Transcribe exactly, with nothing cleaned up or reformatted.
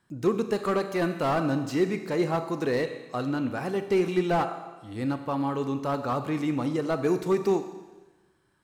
ದುಡ್ಡು ತೆಕ್ಕೊಡಕ್ಕೆ ಅಂತ ನನ್ ಜೇಬಿಗೆ ಕೈ ಹಾಕುದ್ರೆ ಅಲ್ಲಿ ನನ್ ವ್ಯಾಲೆಟ್ಟೇ ಇರ್ಲಿಲ್ಲ. ಏನಪ್ಪಾ ಮಾಡೋದು ಅಂತ ಗಾಬ್ರಿಲಿ ಮೈಯೆಲ್ಲ ಬೆವ್ತ್ ಹೋಯ್ತು.